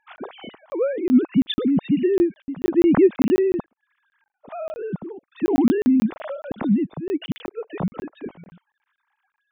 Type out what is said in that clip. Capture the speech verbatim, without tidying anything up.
Es gibt schon viele, viele Wege, viele also Optionen, also nicht wirklich über Temperatur.